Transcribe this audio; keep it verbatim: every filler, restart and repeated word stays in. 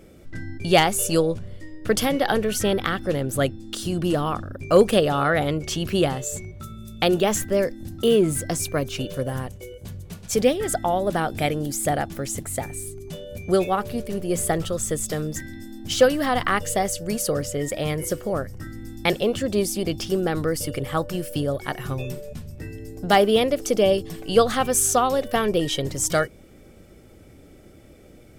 Yes, you'll pretend to understand acronyms like Q B R, O K R, and T P S. And yes, there is a spreadsheet for that. Today is all about getting you set up for success. We'll walk you through the essential systems, show you how to access resources and support, and introduce you to team members who can help you feel at home. By the end of today, you'll have a solid foundation to start